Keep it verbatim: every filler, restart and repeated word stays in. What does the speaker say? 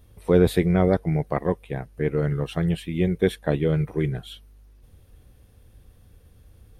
Fue designada como parroquia, pero en los años siguientes cayó en ruinas.